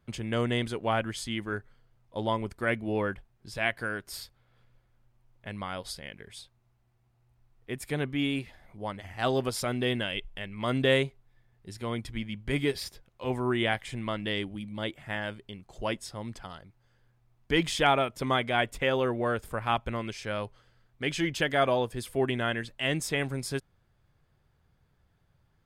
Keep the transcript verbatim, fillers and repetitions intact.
bunch of no-names at wide receiver, along with Greg Ward, Zach Ertz, and Miles Sanders. It's going to be one hell of a Sunday night, and Monday is going to be the biggest overreaction Monday we might have in quite some time. Big shout out to my guy Taylor Worth for hopping on the show. Make sure you check out all of his 49ers and San Francisco